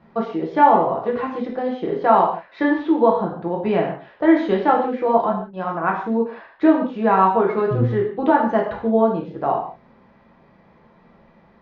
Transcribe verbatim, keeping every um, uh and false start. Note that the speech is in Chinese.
学校了，就他其实跟学校申诉过很多遍，但是学校就说哦，你要拿出证据啊，或者说就嗯。是不断的在拖，你知道。